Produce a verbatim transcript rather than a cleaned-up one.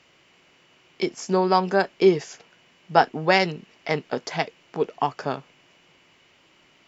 it's no longer if but when an attack would occur